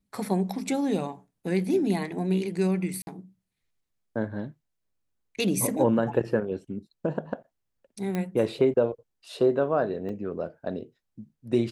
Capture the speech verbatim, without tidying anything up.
kafamı kurcalıyor. Öyle değil mi yani? O maili gördüysem. Hı hı. En iyisi bu. Ondan kaçamıyorsunuz. Ya Evet. şey de şey de var ya, ne diyorlar? Hani değiş